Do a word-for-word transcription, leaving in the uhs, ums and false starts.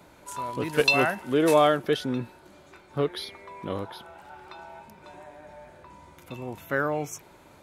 Uh, with leader wire. With leader wire and fishing hooks. No hooks. The little ferrules.